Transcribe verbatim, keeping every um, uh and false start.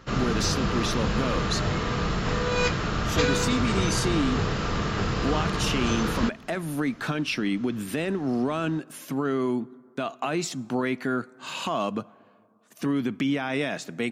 where the slippery slope goes. So the C B D C blockchain from every country would then run through the Icebreaker hub through the B I S, the